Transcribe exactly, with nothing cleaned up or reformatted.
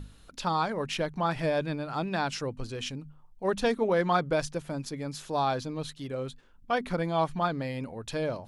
tie or check my head in an unnatural position, or take away my best defense against flies and mosquitoes by cutting off my mane or tail.